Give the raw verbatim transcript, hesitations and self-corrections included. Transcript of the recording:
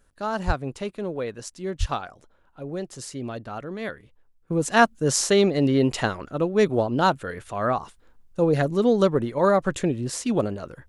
God having taken away this dear child, I went to see my daughter Mary, who was at this same Indian town, at a wigwam not very far off, though we had little liberty or opportunity to see one another.